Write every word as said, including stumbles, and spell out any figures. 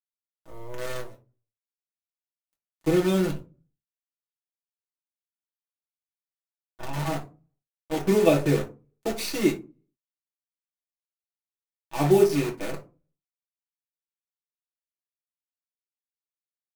아, 그러면, 아, 어, 그런 것 같아요. 혹시 아버지일까요?